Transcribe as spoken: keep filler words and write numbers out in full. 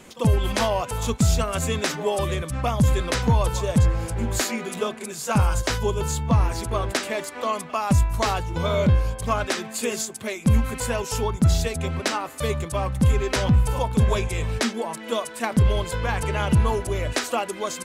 Stole him hard, took shines in his wallet and bounced in the projects. You can see the look in his eyes, full of spies. You about to catch Thun by surprise, you heard? Plotted anticipating, you could tell shorty was shaking but not faking. About to get it on, fucking waiting. He walked up, tapped him on his back and out of nowhere started rushing